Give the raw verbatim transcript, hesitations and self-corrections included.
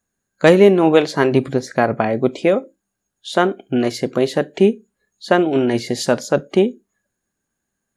कहिले नोबेल शान्ति पुरस्कार पाएको थियो? सन् उन्नाइस सय पैंसठी, सन् उन्नाइस सय सडसठी,